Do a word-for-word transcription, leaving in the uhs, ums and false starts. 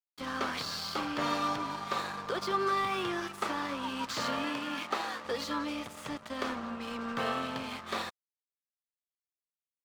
多久没有在一起，分享彼此的秘密。